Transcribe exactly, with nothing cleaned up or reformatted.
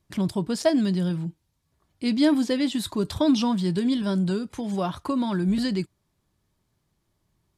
L'Anthropocène, me direz-vous? Eh bien, vous avez jusqu'au trente janvier deux mille vingt-deux pour voir comment le musée des